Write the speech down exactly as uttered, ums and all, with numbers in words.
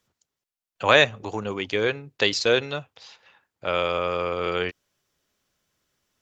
Ouais, Groenewegen, Tyson, heu